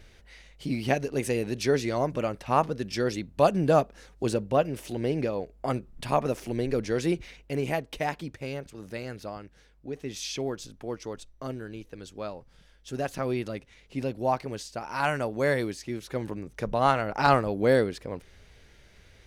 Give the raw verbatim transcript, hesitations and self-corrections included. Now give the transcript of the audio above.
He had, the, like I say, the jersey on, but on top of the jersey, buttoned up, was a button flamingo on top of the flamingo jersey, and he had khaki pants with Vans on with his shorts, his board shorts, underneath them as well. So that's how he'd, like, he'd, like, walk in with style. I don't know where he was, he was coming from, the Cabana, I don't know where he was coming from.